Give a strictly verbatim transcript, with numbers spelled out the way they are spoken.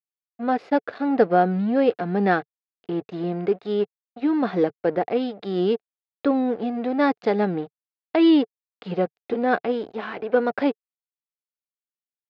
ꯃꯁꯛ ꯈꯪꯗꯕ ꯃꯤꯑꯣꯏ ꯑꯃꯅ ꯑꯦ. ꯇꯤ. ꯑꯦꯝ.ꯗꯒꯤ ꯌꯨꯝ ꯍꯜꯂꯛꯄꯗ ꯑꯩꯒꯤ ꯇꯨꯡ ꯏꯟꯗꯨꯅ ꯆꯠꯂꯝꯃꯤ꯫ ꯑꯩ ꯀꯤꯔꯛꯇꯨꯅ ꯑꯩ ꯌꯥꯔꯤꯕꯃꯈꯩ